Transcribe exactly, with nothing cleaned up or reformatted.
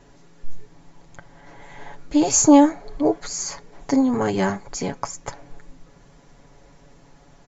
песня упс это не моя текст